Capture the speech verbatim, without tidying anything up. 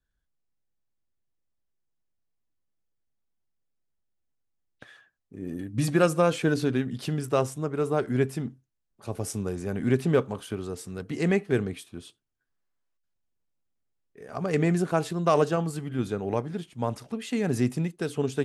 Ee, biz biraz daha şöyle söyleyeyim. İkimiz de aslında biraz daha üretim kafasındayız. Yani üretim yapmak istiyoruz aslında. Bir emek vermek istiyoruz. E, Ama emeğimizin karşılığında alacağımızı biliyoruz. Yani olabilir. Mantıklı bir şey yani. Zeytinlik de sonuçta